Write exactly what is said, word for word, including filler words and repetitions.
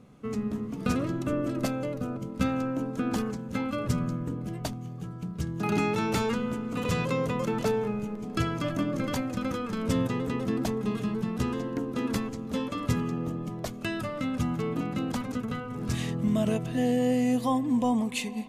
مره پیغام با مو کی